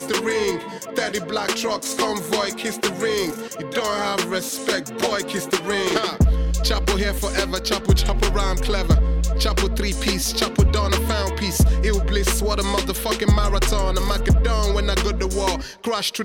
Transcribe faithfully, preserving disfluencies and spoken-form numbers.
the ring. Daddy black trucks, convoy, kiss the ring. You don't have respect, boy, kiss the ring. Ha. Chapo here forever, Chapo, Chapo rhyme clever. Chapo three piece, Chapo down a found piece. Ill bliss, what a motherfucking marathon. I'm Macedon when I go to war, crash through